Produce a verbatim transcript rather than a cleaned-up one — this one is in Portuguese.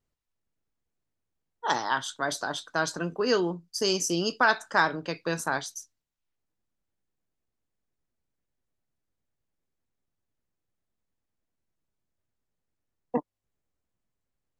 É, acho que vais, acho que estás tranquilo. Sim, sim. E prato de carne, o que é que pensaste?